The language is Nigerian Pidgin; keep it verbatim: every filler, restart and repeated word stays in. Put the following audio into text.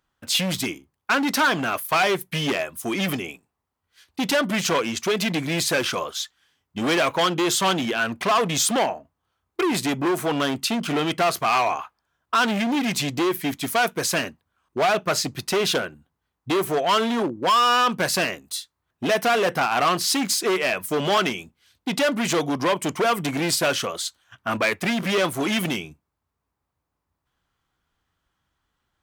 Tuesday, and the time now five p m for evening. The temperature is twenty degrees Celsius. The weather can dey sunny and cloudy small. Breeze dey blow for nineteen kilometers per hour and humidity dey fifty-five percent while precipitation dey for only one percent. Later later around six a m for morning, the temperature go drop to twelve degrees Celsius and by three p m for evening,